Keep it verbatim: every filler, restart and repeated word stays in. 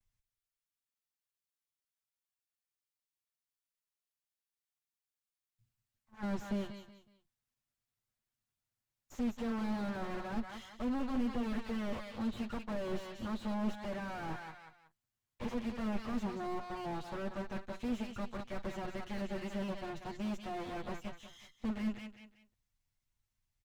Ah, sí. Sí, qué bueno, la verdad. Es muy bonito ver que un chico pues no solo espera ese tipo de cosas, ¿no? Como solo el contacto físico, porque a pesar de que les estoy diciendo que no estás lista y algo así, siempre